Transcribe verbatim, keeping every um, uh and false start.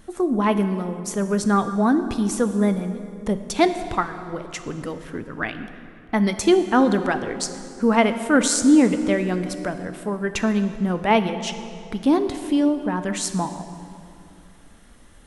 Of the wagon loads there was not one piece of linen, the tenth part of which would go through the ring. And the two elder brothers, who had at first sneered at their youngest brother for returning with no baggage, began to feel rather small.